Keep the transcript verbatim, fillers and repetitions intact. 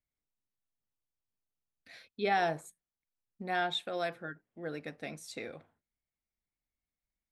Yes, Nashville, I've heard really good things too.